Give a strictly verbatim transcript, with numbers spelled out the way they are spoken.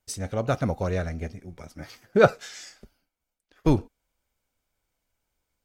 színek a labdát, nem akarja elengedni. Ú, bazd meg. Hú.